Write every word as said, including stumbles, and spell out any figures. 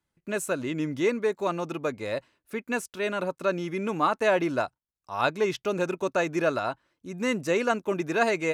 ಫಿಟ್ನೆಸ್ಸಲ್ಲಿ ನಿಮ್ಗೇನ್ ಬೇಕು ಅನ್ನೋದ್ರ್ ಬಗ್ಗೆ ಫಿಟ್ನೆಸ್ ಟ್ರೇನರ್ ಹತ್ರ ನೀವಿನ್ನೂ ಮಾತೇ ಆಡಿಲ್ಲ, ಆಗ್ಲೇ ಇಷ್ಟೊಂದ್ ಹೆದ್ರುಕೊತಾ ಇದ್ದೀರಲ, ಇದ್ನೇನ್ ಜೈಲ್ ಅಂದ್ಕೊಂಡಿದೀರ ಹೇಗೆ?!